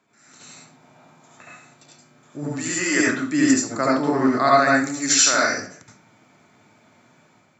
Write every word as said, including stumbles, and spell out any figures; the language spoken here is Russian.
Убери эту песню, которую она не мешает.